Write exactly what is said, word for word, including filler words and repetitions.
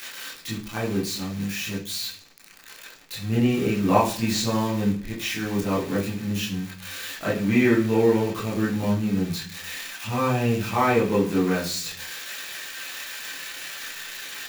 to pilots on their ships. To many a lofty song and picture without recognition, I'd rear laurel-covered monument, high, high above the rest.